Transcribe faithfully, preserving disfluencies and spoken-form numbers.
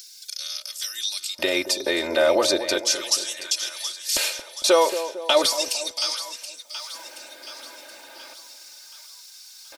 date in, uh, what is it? Uh, so, I was...